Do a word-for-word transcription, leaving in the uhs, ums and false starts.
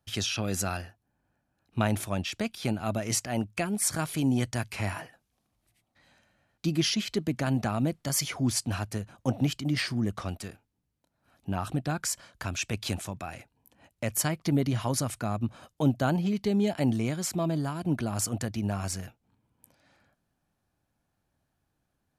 Scheusal. Mein Freund Speckchen aber ist ein ganz raffinierter Kerl. Die Geschichte begann damit, dass ich Husten hatte und nicht in die Schule konnte. Nachmittags kam Speckchen vorbei. Er zeigte mir die Hausaufgaben und dann hielt er mir ein leeres Marmeladenglas unter die Nase.